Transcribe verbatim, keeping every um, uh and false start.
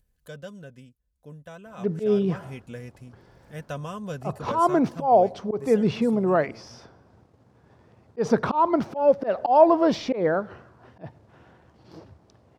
कदम नदी कुंटाला आबशार मां हेठि लहे थी ऐं तमाम वधीक बरसात खां पोइ fault within the human race. It's a common fault that all of us share,